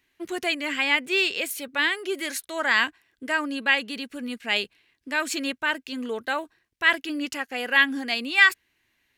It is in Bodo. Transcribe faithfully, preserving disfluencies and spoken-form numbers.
आं फोथायनो हाया दि एसेबां गिदिर स्ट'रआ गावनि बायगिरिफोरनिफ्राय गावसिनि पार्किं ल'टआव पार्किंनि थाखाय रां होनायनि आसा खालामो!